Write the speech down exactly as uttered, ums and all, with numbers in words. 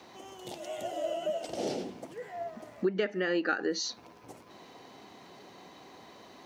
We definitely got this.